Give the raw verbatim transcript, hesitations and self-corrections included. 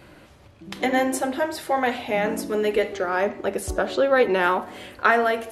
And then sometimes for my hands when they get dry, like especially right now, I like